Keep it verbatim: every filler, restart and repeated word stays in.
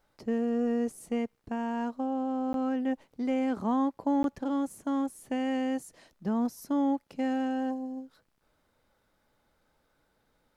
De ces paroles, les rencontrant sans cesse dans son cœur.